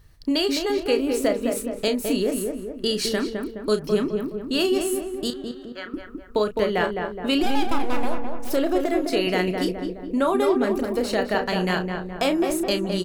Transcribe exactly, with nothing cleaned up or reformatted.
national career service NCS, ఈ శ్రమ్, ఉద్యమ్, ఏఎస్ఈఎం పోర్టళ్ల విలీనీకరణను సులభతరం చేయడానికి నోడల్ మంత్రిత్వ శాఖ అయిన ఎంఎస్ఎంఈ